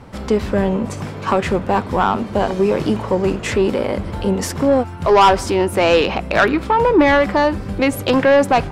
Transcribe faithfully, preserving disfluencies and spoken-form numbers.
different cultural background, but we are equally treated in the school. A lot of students say, hey, are you from America, Miss Ingers? Like,